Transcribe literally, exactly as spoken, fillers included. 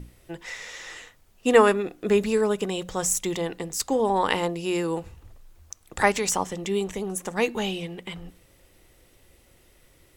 You know, maybe you're like an A plus student in school and you pride yourself in doing things the right way and, and